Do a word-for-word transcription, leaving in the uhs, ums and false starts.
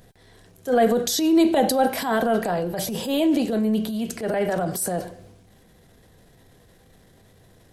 Dylai fod tri neu bedwar car ar gael, felly hen ddigon i ni gyd gyrraedd ar amser.